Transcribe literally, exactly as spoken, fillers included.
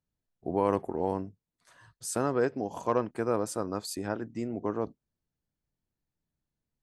وبقرا قرآن. بس انا بقيت مؤخرا كده بسأل نفسي، هل الدين مجرد